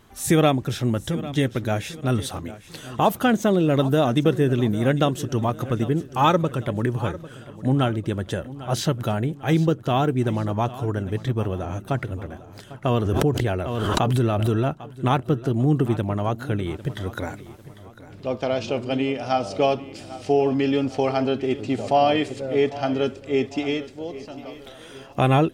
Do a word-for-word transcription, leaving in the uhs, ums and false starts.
சிவராமகிருஷ்ணன் மற்றும் ஜெயபிரகாஷ் நல்லுசாமி. ஆப்கானிஸ்தானில் நடந்த அதிபர் தேர்தலின் இரண்டாம் சுற்று வாக்குப்பதிவின் ஆரம்ப கட்ட முடிவுகள் முன்னாள் நிதியமைச்சர் அஷ்ரப் கானி ஐம்பத்தி ஆறு வீதமான வாக்குகளுடன் வெற்றி பெறுவதாக காட்டுகின்றன. அவரது போட்டியாளர் அப்துல்லா அப்துல்லா நாற்பத்தி மூன்று வீதமான வாக்குகளையே பெற்றிருக்கிறார். Doctor Ashraf Ghani has got four million four hundred eighty-five thousand eight hundred eighty-eight votes. ஆனால்